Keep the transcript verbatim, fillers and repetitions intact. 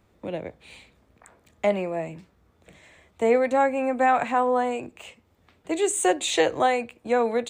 whatever. Anyway, they were talking about how, like, they just said shit like, yo, Rich